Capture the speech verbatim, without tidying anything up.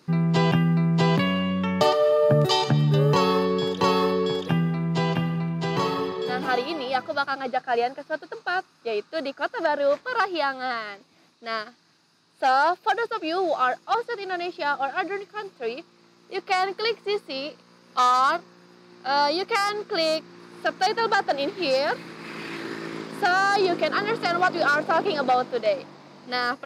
Nah, hari ini aku bakal ngajak kalian ke suatu tempat, yaitu di Kota Baru, Parahyangan. Nah, so for those of you who are outside Indonesia or other country, you can click C C or uh, you can click subtitle button in here, so you can understand what we are talking about today. Nah,